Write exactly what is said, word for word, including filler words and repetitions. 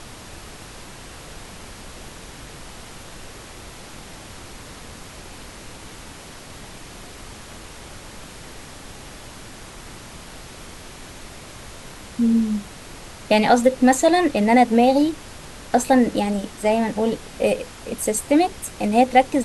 مم. يعني قصدك مثلا ان انا دماغي اصلا، يعني زي ما نقول اتسيستمت ان هي تركز